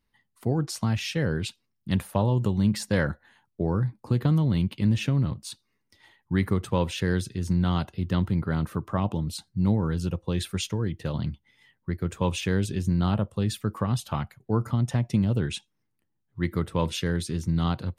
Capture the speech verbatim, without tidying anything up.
forward slash shares and follow the links there, or click on the link in the show notes. Rico twelve Shares is not a dumping ground for problems, nor is it a place for storytelling. Rico twelve Shares is not a place for crosstalk or contacting others. Rico twelve Shares is not a